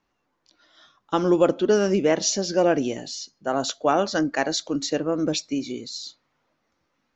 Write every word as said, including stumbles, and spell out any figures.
Amb l'obertura de diverses galeries, de les quals encara es conserven vestigis.